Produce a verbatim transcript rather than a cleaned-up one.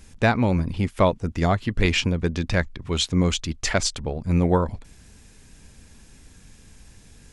That moment he felt that the occupation of a detective was the most detestable in the world.